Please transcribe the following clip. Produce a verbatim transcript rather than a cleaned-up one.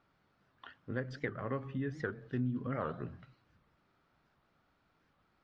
Let's get out of here, said the new arrival.